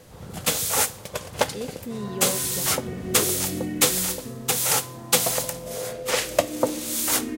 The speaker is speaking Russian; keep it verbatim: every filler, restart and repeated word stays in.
Песни елки.